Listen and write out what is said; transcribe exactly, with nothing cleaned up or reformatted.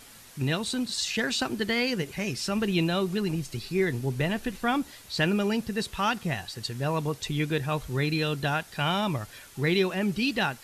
Nelson, share something today that, hey, somebody you know really needs to hear and will benefit from. Send them a link to this podcast. It's available to your good health radio dot com or radio m d dot